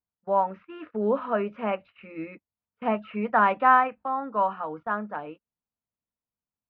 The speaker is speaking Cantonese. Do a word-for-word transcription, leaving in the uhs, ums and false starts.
黃師傅去赤柱，赤柱大街幫個後生仔